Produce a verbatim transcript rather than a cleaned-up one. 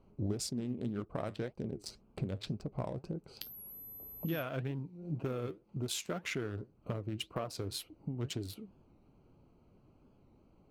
listening in your project and its connection to politics? Yeah, I mean, the the structure of each process, which is